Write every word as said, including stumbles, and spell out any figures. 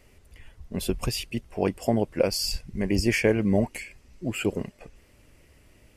On se précipite pour y prendre place, mais les échelles manquent ou se rompent.